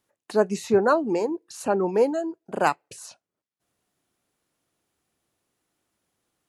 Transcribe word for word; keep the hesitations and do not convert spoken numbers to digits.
Tradicionalment s'anomenen raps.